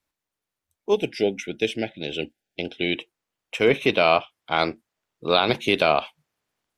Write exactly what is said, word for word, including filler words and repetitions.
Other drugs with this mechanism include tariquidar and lanaquidar.